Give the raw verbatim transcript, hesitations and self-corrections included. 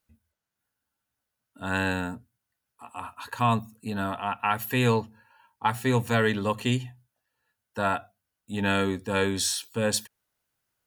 Uh, I, I can't, you know, I, I feel, I feel very lucky that, you know, those first